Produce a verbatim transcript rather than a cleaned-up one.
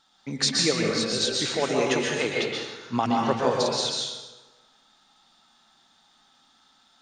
Experiences before the age of eight. Money proposes.